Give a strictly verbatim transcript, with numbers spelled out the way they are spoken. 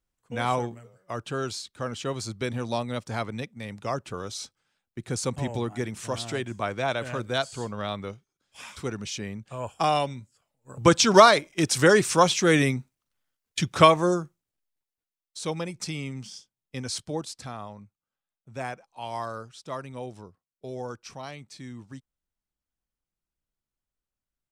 Cool, now Arturas Karnisovas has been here long enough to have a nickname, Garturas, because some people oh are getting frustrated God. by that. I've that heard that is... thrown around the Twitter machine. Oh, um, but you're right. It's very frustrating to cover so many teams in a sports town that are starting over or trying to re-